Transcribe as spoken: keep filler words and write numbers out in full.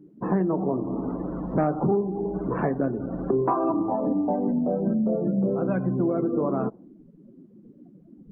waxay noqon saakuun maxay dhali adaa ka jawaabi doonaa